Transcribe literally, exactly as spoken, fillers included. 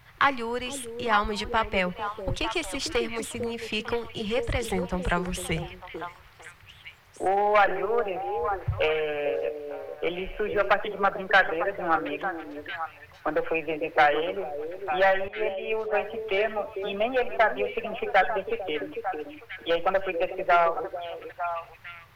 Alhures e alma de papel. O que, que esses termos significam e representam para você? O alhures, é, ele surgiu a partir de uma brincadeira de um amigo, quando eu fui visitar ele, e aí ele usou esse termo e nem ele sabia o significado desse termo. E aí quando eu fui pesquisar